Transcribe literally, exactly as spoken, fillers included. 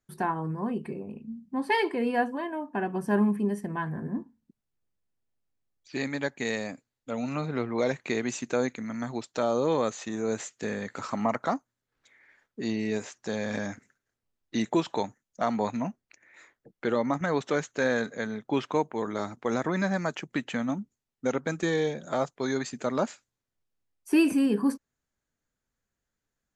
gustado, ¿no? Y que, no sé, que digas, bueno, para pasar un fin de semana, ¿no? Sí, mira que algunos de los lugares que he visitado y que me han más gustado ha sido este Cajamarca y este y Cusco, ambos, ¿no? Pero más me gustó este el, el Cusco por la, por las ruinas de Machu Picchu, ¿no? ¿De repente has podido visitarlas? Sí, sí, justo